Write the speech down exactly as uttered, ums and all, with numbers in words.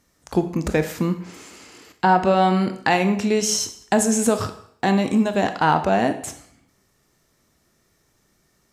Gruppentreffen. Aber eigentlich, also es ist auch eine innere Arbeit.